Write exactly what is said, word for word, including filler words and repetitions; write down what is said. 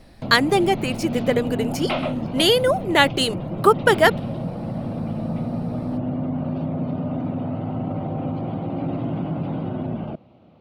అందంగా తీర్చిదిద్దడం గురించి నేను, నా టీం గొప్పగా